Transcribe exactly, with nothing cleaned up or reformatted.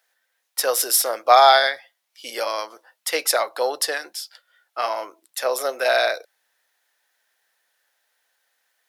tells his son bye. He uh, takes out Gotenks, um, tells him that